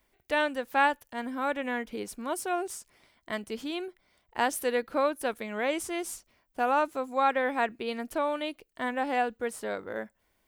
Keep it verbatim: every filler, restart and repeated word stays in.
down the fat and hardened his muscles, and to him, as to the coat-topping races, the love of water had been a tonic and a health preserver.